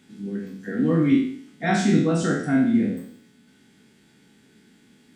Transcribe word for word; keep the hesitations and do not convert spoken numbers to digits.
Lord in prayer. Lord, we ask you to bless our time together.